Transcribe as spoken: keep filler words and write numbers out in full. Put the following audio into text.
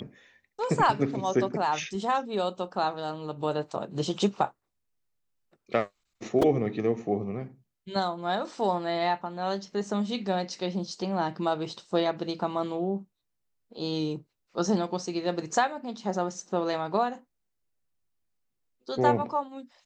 Tu sabe como Não sei. autoclave. Tu já viu autoclave lá no laboratório? Deixa eu te falar. Ah, o forno, aquilo é o forno, né? Não, não é o forno, é a panela de pressão gigante que a gente tem lá, que uma vez tu foi abrir com a Manu e vocês não conseguiram abrir. Sabe como que a gente resolve esse problema agora? Tu tava Como? com, mu-